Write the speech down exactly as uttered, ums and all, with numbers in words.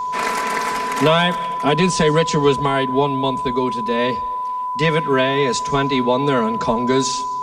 Now, I did say Richard was married one month ago today. David Ray is twenty-one, they're on congas.